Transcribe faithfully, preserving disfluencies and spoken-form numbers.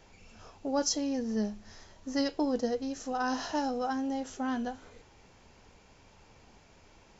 What is the wood if I have any friend?